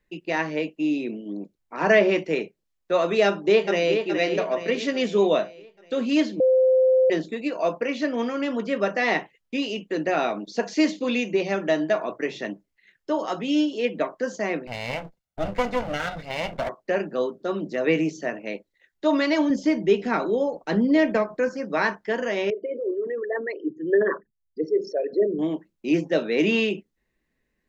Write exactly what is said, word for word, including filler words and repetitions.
कि क्या है कि आ रहे थे, तो अभी आप देख रहे हैं कि when the operation is over तो ही इज, क्योंकि ऑपरेशन उन्होंने मुझे बताया कि it the successfully they have done the operation. तो अभी ये डॉक्टर साहब हैं, उनका जो नाम है डॉक्टर गौतम जवेरी सर है। तो मैंने उनसे देखा, वो अन्य डॉक्टर से बात कर रहे थे, तो उन्होंने बोला मैं इतना जैसे सर्जन हूँ, ही इज द वेरी